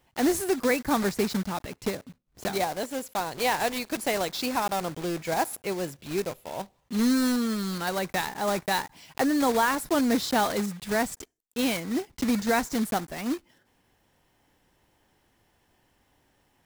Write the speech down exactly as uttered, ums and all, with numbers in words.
And this is a great conversation topic too. So. Yeah, this is fun. Yeah, and you could say like she had on a blue dress. It was beautiful. Mmm, I like that. I like that. And then the last one, Michelle, is dressed in, to be dressed in something.